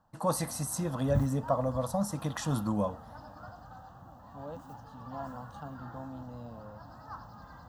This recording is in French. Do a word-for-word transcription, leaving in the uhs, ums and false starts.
consécutive réalisée par le Barça, c'est quelque chose de waouh. Oui, effectivement, on est en train de dominer